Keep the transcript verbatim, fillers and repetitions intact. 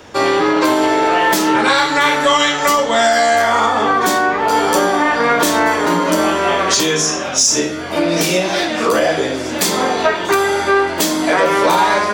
and I'm not going nowhere. Just sitting here grabbing at the flies.